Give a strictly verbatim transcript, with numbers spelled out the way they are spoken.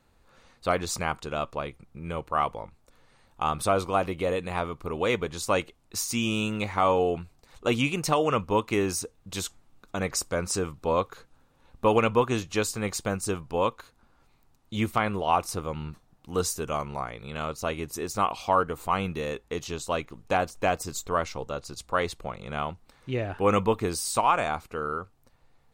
So I just snapped it up, like, no problem. Um, so I was glad to get it and have it put away. But just, like, seeing how... Like, you can tell when a book is just an expensive book. But when a book is just an expensive book, you find lots of them listed online. You know, it's like it's it's not hard to find it. It's just like that's that's its threshold. That's its price point, you know? Yeah. But when a book is sought after,